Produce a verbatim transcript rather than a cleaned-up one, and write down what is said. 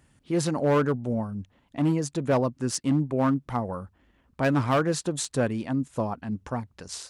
He is an orator born, and he has developed this inborn power by the hardest of study and thought and practice.